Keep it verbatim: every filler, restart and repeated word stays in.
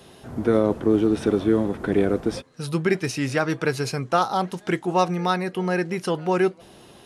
Да продължа да се развивам в кариерата си. С добрите си изяви през есента Антов прикова вниманието на редица отбори от